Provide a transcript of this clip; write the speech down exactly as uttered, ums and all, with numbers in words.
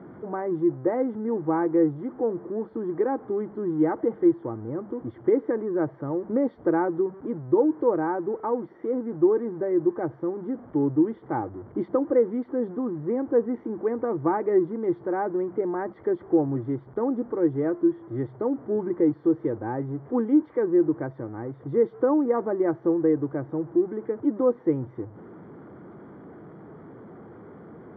mais de dez mil vagas de concursos gratuitos de aperfeiçoamento, especialização, mestrado e doutorado aos servidores da educação de todo o Estado. Estão previstas duzentas e cinquenta vagas de mestrado em temáticas como gestão de projetos, gestão pública e sociedade, políticas educacionais, gestão e avaliação da educação pública e docência.